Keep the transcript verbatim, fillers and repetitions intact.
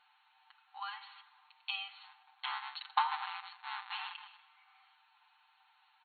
was, is, and always will be.